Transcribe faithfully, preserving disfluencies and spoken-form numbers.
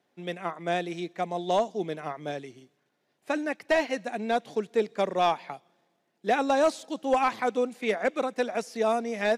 من أعماله كما الله من أعماله. فلنجتهد أن ندخل تلك الراحة لئلا يسقط أحد في عبرة العصيان هذه